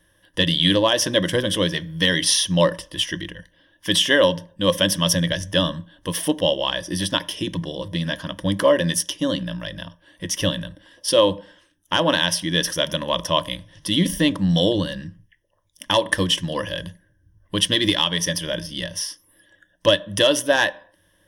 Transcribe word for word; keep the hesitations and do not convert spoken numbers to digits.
that he utilized in there, but Trace McSorley is a very smart distributor. Fitzgerald, no offense, I'm not saying the guy's dumb, but football-wise, is just not capable of being that kind of point guard, and it's killing them right now. It's killing them. So I want to ask you this, because I've done a lot of talking. Do you think Mullen outcoached Moorhead? Which maybe the obvious answer to that is yes. But does that